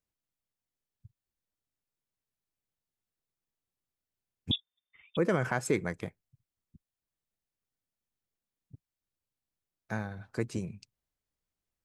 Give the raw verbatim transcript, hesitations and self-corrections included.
เฮ้ยแต่มันคลาสสิกนะแกอ่าก็จริง